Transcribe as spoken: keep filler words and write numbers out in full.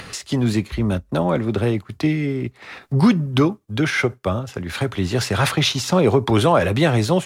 ce qui nous écrit maintenant. Elle voudrait écouter Goutte d'eau de Chopin. Ça lui ferait plaisir. C'est rafraîchissant et reposant. Elle a bien raison.